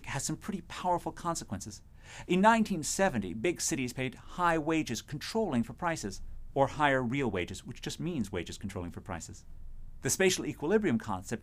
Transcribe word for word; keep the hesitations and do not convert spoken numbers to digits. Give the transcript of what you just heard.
has some pretty powerful consequences. In nineteen seventy, big cities paid high wages controlling for prices, or higher real wages, which just means wages controlling for prices. The spatial equilibrium concept